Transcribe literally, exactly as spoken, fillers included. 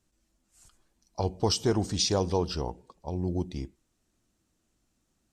El pòster oficial del joc, el logotip.